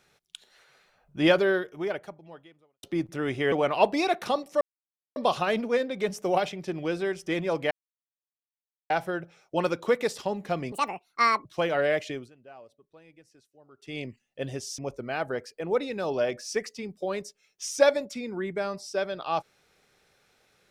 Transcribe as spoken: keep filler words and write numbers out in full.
The other, we got a couple more games I want to speed through here. When, albeit a come from behind win against the Washington Wizards, Daniel Gafford, one of the quickest homecomings ever. Uh, play, or actually it was in Dallas, but playing against his former team and his with the Mavericks. And what do you know, Legs? sixteen points, seventeen rebounds, seven off.